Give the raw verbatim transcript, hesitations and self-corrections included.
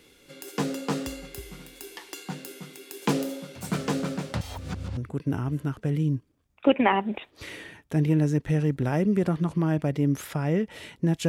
Guten Abend nach Berlin. Guten Abend. Daniela Seperi, bleiben wir doch noch mal bei dem Fall Najat